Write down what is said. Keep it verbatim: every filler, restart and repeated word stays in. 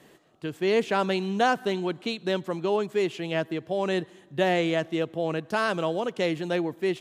to fish. I mean, nothing would keep them from going fishing at the appointed day, at the appointed time. And on one occasion, they were fishing